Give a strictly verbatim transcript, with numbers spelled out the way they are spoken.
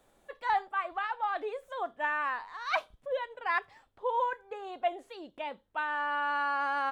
เกินไปบ้าบอที่สุดอ่ะเพื่อนรักพูดดีเป็นสี่แก่ปาก